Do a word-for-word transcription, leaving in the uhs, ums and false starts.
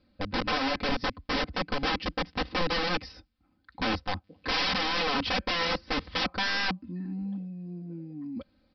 Da, eu chiar zic, practic, voi începeți de fără X cu asta. Care el începe să facă